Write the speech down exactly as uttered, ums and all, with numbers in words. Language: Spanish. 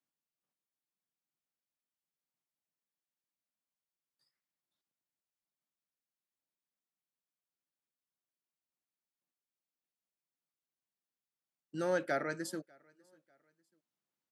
No, el carro es de segunda.